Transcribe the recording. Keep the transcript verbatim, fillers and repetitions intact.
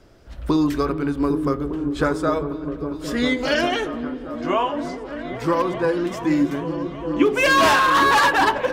Fools load up in this motherfucker. Shouts out. See, man. Drones. Drones Daily Steven. You be